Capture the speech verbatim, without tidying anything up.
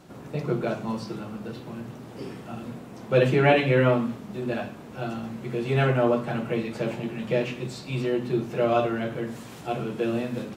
I think we've got most of them at this point. Um, but if you're writing your own, do that. Um, because you never know what kind of crazy exception you're going to catch. It's easier to throw out a record out of a billion than